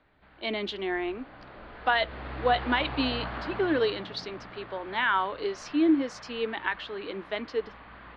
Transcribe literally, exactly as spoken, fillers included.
in engineering. But what might be particularly interesting to people now is he and his team actually invented